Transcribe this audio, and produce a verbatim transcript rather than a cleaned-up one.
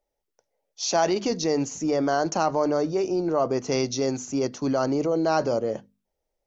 شریک جنسی من توانایی این رابطه جنسی طولانی رو نداره.